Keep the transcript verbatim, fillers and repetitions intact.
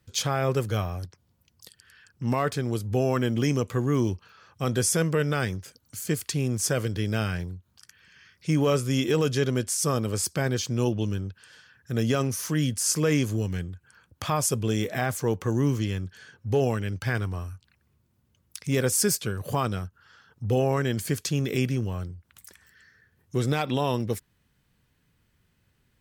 a child of God. Martin was born in Lima, Peru, on December ninth, fifteen seventy-nine. He was the illegitimate son of a Spanish nobleman and a young freed slave woman, possibly Afro-Peruvian, born in Panama. He had a sister, Juana, born in fifteen eighty-one. It was not long before